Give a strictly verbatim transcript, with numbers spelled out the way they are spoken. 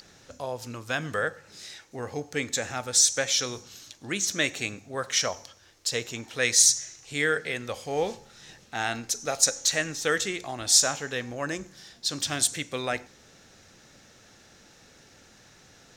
of November, we're hoping to have a special wreath-making workshop taking place here in the hall, and that's at ten thirty on a Saturday morning. Sometimes people like